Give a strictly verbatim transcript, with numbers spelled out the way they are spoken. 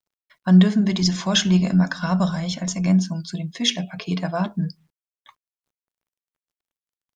Wann dürfen wir diese Vorschläge im Agrarbereich als Ergänzung zu dem Fischler-Paket erwarten?